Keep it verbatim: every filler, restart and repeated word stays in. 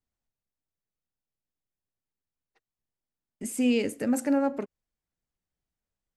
Sí, este, más que nada porque